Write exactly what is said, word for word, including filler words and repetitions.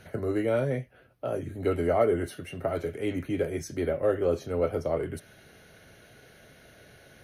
movie guy, uh, you can go to the audio description project, a d p dot a c b dot org. It lets you know what has audio description.